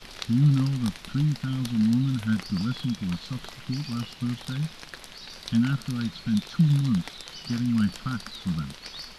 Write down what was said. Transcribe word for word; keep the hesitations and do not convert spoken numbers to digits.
Do you know that three thousand women had to listen to a substitute last Thursday? And after I'd spent two months getting my facts for them.